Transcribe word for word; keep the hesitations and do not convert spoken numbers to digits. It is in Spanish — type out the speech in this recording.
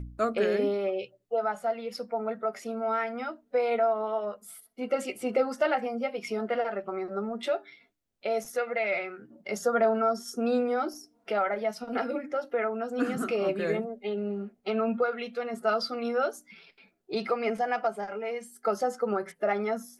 Okey. eh, que va a salir, supongo, el próximo año, pero si te si si te gusta la ciencia ficción, te la recomiendo mucho. Es sobre es sobre unos niños que ahora ya son adultos, pero unos niños que Okey. viven en en un pueblito en Estados Unidos y comienzan a pasarles cosas como extrañas